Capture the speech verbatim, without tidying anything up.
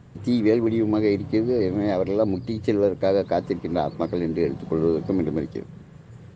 தீ வேல்வடிவமாக இருக்கிறது. எனவே அவர்களெல்லாம் முக்தி செல்வதற்காக காத்திருக்கின்ற ஆத்மாக்கள் என்று எடுத்துக்கொள்வதற்கும் இடமிருக்கிறது.